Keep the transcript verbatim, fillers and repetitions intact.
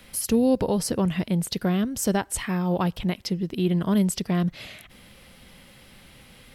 store, but also on her Instagram. So that's how I connected with Eden, on Instagram.